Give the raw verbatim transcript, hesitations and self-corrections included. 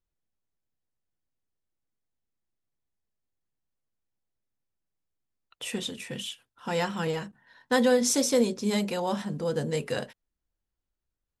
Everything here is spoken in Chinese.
确实确实，好呀好呀，那就谢谢你今天给我很多的那个